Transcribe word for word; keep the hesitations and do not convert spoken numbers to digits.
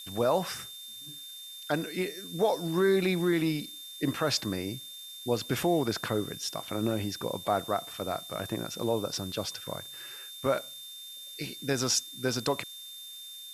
wealth. And it, what really, really impressed me was before all this COVID stuff, and I know he's got a bad rap for that, but I think that's a lot of that's unjustified. But he, there's a there's a document